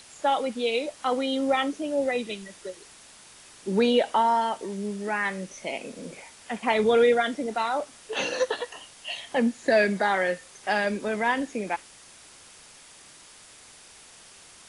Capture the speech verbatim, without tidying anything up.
start with you. Are we ranting or raving this week? We are ranting. Okay, what are we ranting about? I'm so embarrassed. Um, we're ranting about